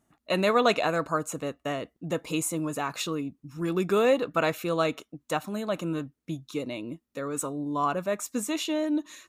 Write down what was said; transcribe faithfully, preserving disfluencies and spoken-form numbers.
And there were like other parts of it that the pacing was actually really good, but I feel like definitely like in the beginning there was a lot of exposition.